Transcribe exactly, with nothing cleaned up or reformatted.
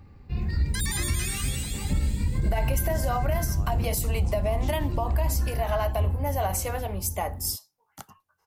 D'aquestes obres havia assolit de vendre'n poques i regalat algunes a les seves amistats.